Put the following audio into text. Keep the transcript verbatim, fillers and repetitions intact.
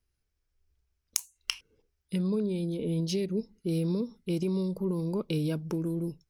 Emmunyeenye enjeru emu eri mu nkulungo eya bbululu.